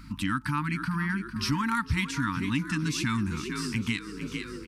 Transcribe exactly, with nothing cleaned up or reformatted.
your comedy career? Join our Patreon linked in the show notes and get